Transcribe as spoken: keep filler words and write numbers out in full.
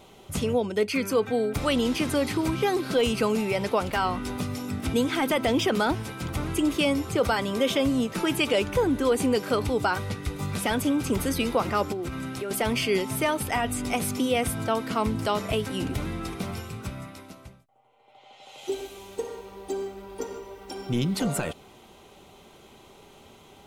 请我们的制作部为您制作出任何一种语言的广告。您还在等什么？今天就把您的生意推荐给更多新的客户吧。详情请咨询广告部，邮箱是 sales at s b s dot com dot a u。 您正在